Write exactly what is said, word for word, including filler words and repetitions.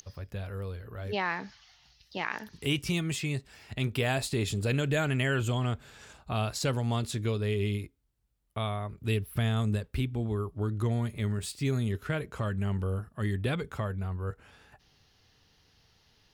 stuff like that earlier, right? Yeah. Yeah. A T M machines and gas stations. I know down in Arizona uh, several months ago, they um, they had found that people were, were going and were stealing your credit card number or your debit card number